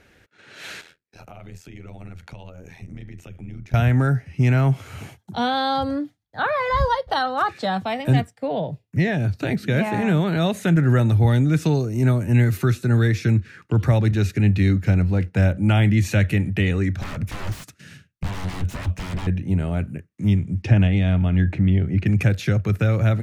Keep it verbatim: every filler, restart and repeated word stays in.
Obviously, you don't want to call it. Maybe it's like new timer, you know. Um. All right, I like that a lot, Jeff. I think and, that's cool. Yeah, thanks, guys. Yeah. You know, I'll send it around the horn. This will, you know, in our first iteration, we're probably just going to do kind of like that ninety second daily podcast. It's updated, you know, at ten a.m. on your commute. You can catch up without having